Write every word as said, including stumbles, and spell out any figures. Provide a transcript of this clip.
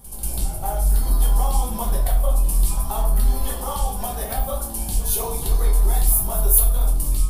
Show your regrets, mother sucker.